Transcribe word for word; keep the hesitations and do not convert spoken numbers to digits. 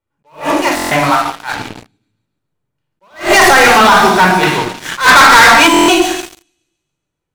Bolehnya saya melakukan itu. Bolehnya saya melakukan itu. Apakah ini